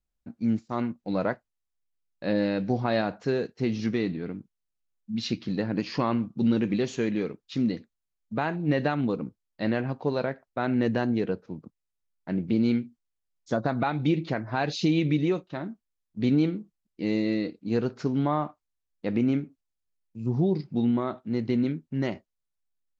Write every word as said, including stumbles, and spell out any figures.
insan olarak e, bu hayatı tecrübe ediyorum. Bir şekilde hani şu an bunları bile söylüyorum. Şimdi ben neden varım? Enel Hak olarak ben neden yaratıldım? Hani benim zaten ben birken her şeyi biliyorken benim e, yaratılma ya benim zuhur bulma nedenim ne?